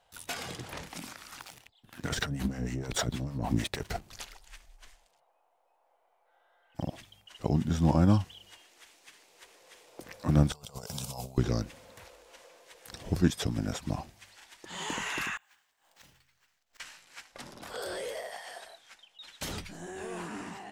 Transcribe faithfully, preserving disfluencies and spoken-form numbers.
Das kann ich mir jederzeit neu machen, nicht Depp. Oh, da unten ist nur einer. Und dann sollte aber endlich mal Ruhe sein. Hoffe ich zumindest mal.